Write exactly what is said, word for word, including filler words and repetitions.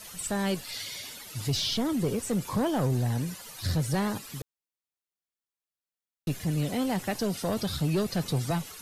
סייד, ושם בעצם כל העולם חזה, כנראה להקת ההופעות החיות הטובה